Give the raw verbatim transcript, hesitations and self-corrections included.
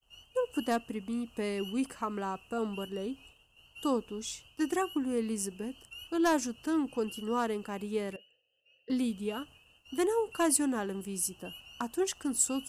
nu putea primi pe Wickham la Pemberley. Totuși, de dragul lui Elizabeth, îl ajută în continuare în carieră. Lydia venea ocazional în vizită, atunci când soțul